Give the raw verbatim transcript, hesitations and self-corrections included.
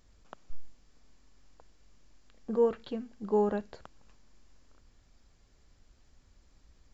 горки город